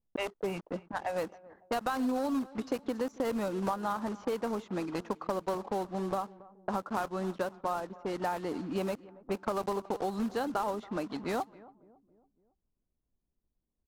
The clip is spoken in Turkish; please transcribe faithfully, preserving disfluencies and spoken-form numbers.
Epeydi. Ha, evet. Ya ben yoğun bir şekilde sevmiyorum. Bana hani şey de hoşuma gidiyor. Çok kalabalık olduğunda daha karbonhidrat vari şeylerle yemek ve kalabalık olunca daha hoşuma gidiyor.